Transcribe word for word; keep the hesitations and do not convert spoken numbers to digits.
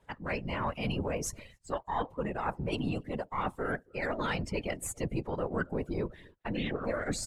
right now anyways, so I'll put it off. Maybe you could offer airline tickets to people that work with you. I mean, there are